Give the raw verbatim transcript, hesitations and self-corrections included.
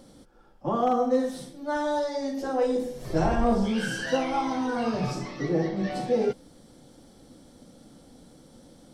On this night of a thousand stars, let me take